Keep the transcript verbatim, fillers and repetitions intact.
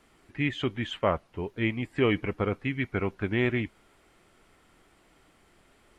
Si sentì soddisfatto e iniziò i preparativi per ottenere i